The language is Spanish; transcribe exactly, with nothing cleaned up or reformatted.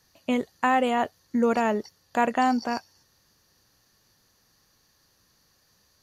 El área loral, garganta,